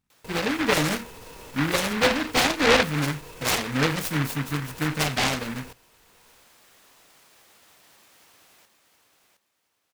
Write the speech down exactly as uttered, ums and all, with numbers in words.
E ainda, né? E ainda evitar mesmo, né? É, mesmo assim, no sentido de quem trabalha, né?